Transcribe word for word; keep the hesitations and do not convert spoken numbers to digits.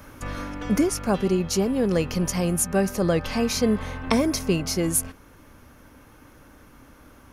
This property genuinely contains both the location and features